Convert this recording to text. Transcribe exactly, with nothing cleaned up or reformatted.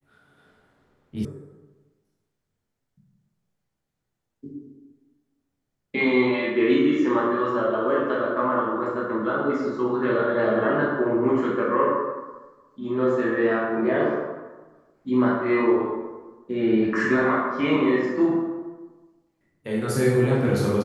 Y Eh, David se mantiene, o sea, la vuelta, la cámara lo muestra temblando y sus ojos se agra- eh, agrandan con mucho terror y no se ve a Julián y Mateo eh, exclama, ¿quién eres tú? y ahí no se ve Julián, pero solo